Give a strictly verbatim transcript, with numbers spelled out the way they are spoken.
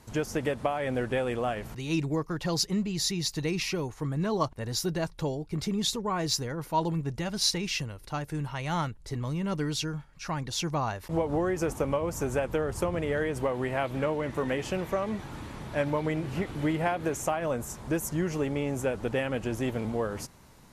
just to get by in their daily life. The aid worker tells N B C's Today Show from Manila that as the death toll continues to rise there following the devastation of Typhoon Haiyan, ten million others are trying to survive. What worries us the most is that there are so many areas where we have no information from, and when we, we have this silence, this usually means that the damage is even worse.